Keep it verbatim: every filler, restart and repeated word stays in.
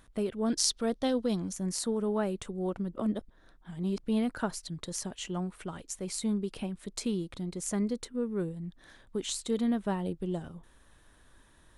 They at once spread their wings and soared away toward Madonna. Only being accustomed to such long flights, they soon became fatigued and descended to a ruin which stood in a valley below.